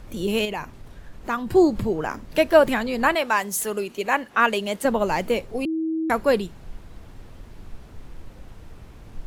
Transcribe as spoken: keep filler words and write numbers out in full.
伫迄啦，当噗噗啦。结果听见咱的万事类伫咱阿玲的节目内底，为超过你。